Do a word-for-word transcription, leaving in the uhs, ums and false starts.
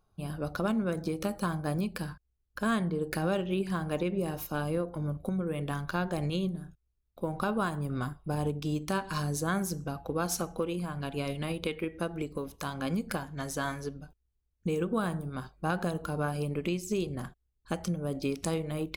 bakaba nibagyeta Tanganyika kandi rikaba riri ihanga ry'ebyafaayo omu rukumi rwenda nkaaga niina kwonka bwanyima barigyeta aha Zanzibar kubaasa kukora ihanga rya United Republic of Tanganyika na Zanzibar. Rero bwanyima bagaruka bahindura iziina hati nibagyeta United